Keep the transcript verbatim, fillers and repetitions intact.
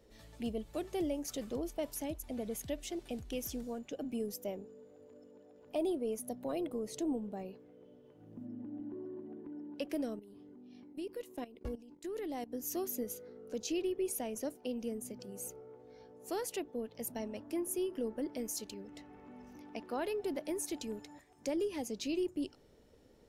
We will put the links to those websites in the description in case you want to abuse them. Anyways, the point goes to Mumbai. Economy. We could find only two reliable sources for G D P size of Indian cities. First report is by McKinsey Global Institute. According to the institute, Delhi has a G D P